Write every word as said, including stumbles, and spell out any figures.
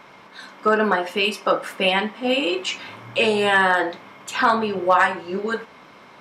go to my Facebook fan page and tell me why you would